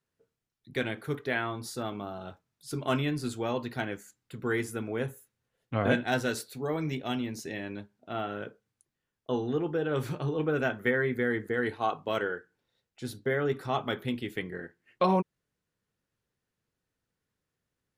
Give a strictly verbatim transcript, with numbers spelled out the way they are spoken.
Gonna cook down some uh, some onions as well to kind of to braise them with. All right. And as I was throwing the onions in, uh, a little bit of a little bit of that very very very hot butter just barely caught my pinky finger. Oh.